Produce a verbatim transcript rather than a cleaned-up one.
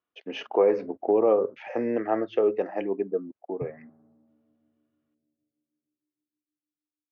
مش مش كويس بالكورة، في حين إن محمد شوقي كان حلو جدا بالكورة يعني.